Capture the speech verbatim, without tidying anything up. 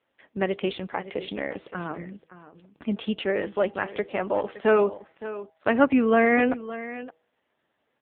meditation practitioners um, and teachers like Master Campbell. So, so I hope you learn learn